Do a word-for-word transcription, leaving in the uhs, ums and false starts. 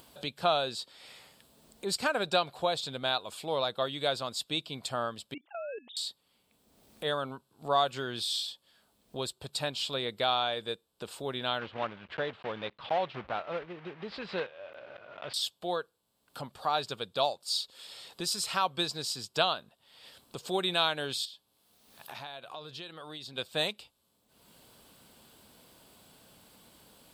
because it was kind of a dumb question to Matt LaFleur, like, are you guys on speaking terms? Because Aaron Rodgers was potentially a guy that the 49ers wanted to trade for, and they called you about it. This is a, a sport comprised of adults. This is how business is done. The 49ers had a legitimate reason to think